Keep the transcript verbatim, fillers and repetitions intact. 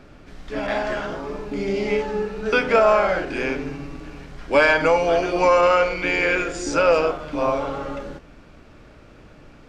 Down in the garden, where no one is apart.